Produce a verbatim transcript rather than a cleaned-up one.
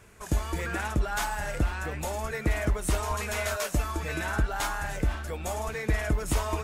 And I'm like, good morning, Arizona. And I'm like, good morning, Arizona.